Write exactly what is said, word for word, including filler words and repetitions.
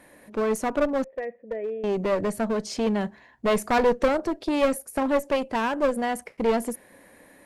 Pois só para mostrar isso daí, da- dessa rotina da escola e o tanto que as que são respeitadas, né, as crianças